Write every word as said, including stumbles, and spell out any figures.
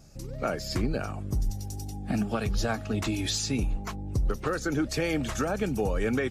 I see now. And what exactly do you see? The person who tamed Dragon Boy and made